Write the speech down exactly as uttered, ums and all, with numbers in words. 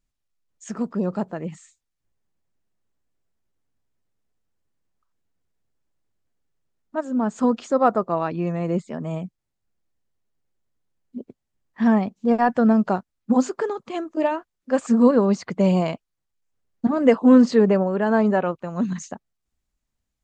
すごく良かったです。まず、まあ、ソーキそばとかは有名ですよね。ではい。で、あとなんか、もずくの天ぷらがすごい美味しくて、なんで本州でも売らないんだろうって思いました。